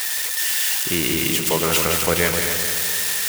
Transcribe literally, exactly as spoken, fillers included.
Y supongo que las cosas podrían